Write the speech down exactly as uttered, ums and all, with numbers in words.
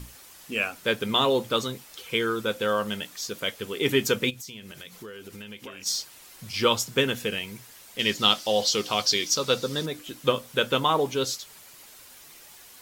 Yeah. That the model doesn't care that there are mimics, effectively. If it's a Batesian mimic, where the mimic right. is just benefiting, and it's not also toxic, so that the mimic, the, that the model just